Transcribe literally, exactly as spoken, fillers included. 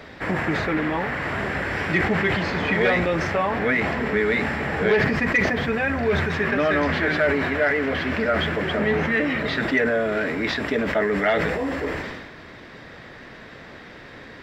Couple seulement. Des couples qui se suivaient oui. en dansant. Oui, oui, oui. Ou oui. est-ce que c'est exceptionnel ou est-ce que c'est Non, non, ça, ça arrive, il arrive aussi qu'ils dansent comme ça. Ils se tiennent, ils se tiennent par le bras.